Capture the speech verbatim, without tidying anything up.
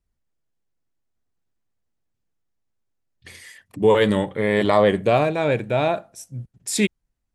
Bueno, eh, la verdad, la verdad,